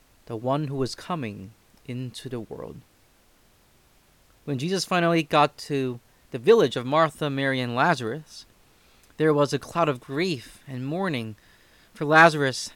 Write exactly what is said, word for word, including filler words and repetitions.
the one who was coming into the world. When Jesus finally got to the village of Martha, Mary, and Lazarus, there was a cloud of grief and mourning, for Lazarus